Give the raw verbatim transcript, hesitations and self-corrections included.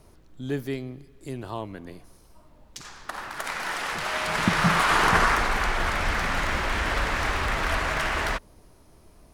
living in harmony.